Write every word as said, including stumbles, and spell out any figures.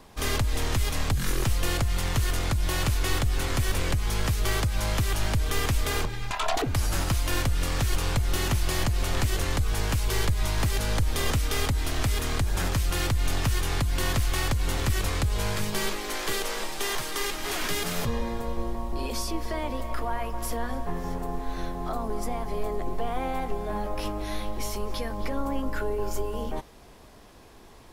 Quite tough, always having bad luck. You think you're going crazy.